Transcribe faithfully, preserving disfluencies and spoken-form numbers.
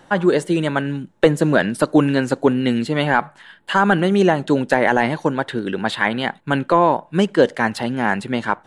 ยู เอส ดี เนี่ยมันเป็นเสมือนสกุลเงินสกุลหนึ่งใช่ไหมครับถ้ามันไม่มีแรงจูงใจอะไรให้คนมาถือหรือมาใช้เนี่ยมันก็ไม่เกิดการใช้งานใช่ไหมครับ